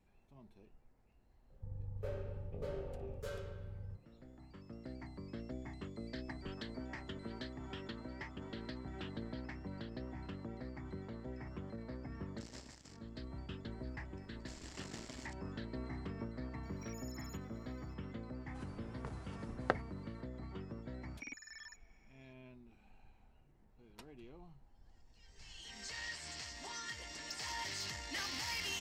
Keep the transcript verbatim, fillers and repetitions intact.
Dante. And play the radio.